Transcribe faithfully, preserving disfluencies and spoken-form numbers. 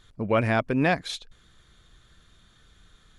What happened next?